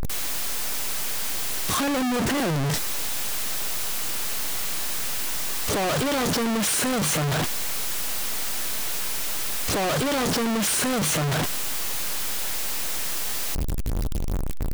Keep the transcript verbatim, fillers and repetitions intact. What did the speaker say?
Parliament طائرة نفاثة طائرة نفاثة